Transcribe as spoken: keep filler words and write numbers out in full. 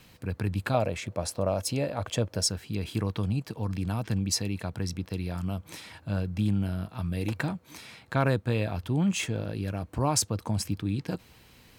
spre predicare și pastorație, acceptă să fie hirotonit, ordinat în Biserica Presbiteriană din America, care pe atunci era proaspăt constituită.